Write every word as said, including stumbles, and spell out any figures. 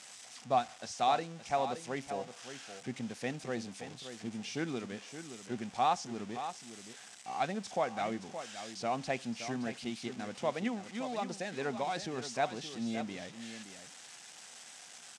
But a starting caliber three four who can defend threes and fours, who can shoot a little bit, who can pass a little bit, I think it's quite valuable. So I'm taking Chuma Okeke at number twelve. And you'll, you'll understand there are guys who are established in the N B A